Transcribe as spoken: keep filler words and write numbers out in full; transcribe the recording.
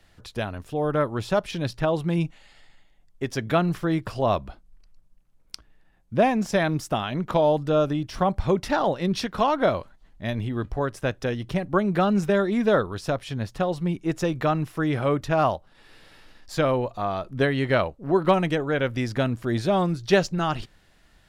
It's down in Florida. Receptionist tells me it's a gun-free club. Then Sam Stein called uh, the Trump Hotel in Chicago, and he reports that uh, you can't bring guns there either. Receptionist tells me it's a gun-free hotel. So uh, there you go. We're going to get rid of these gun-free zones, just not here.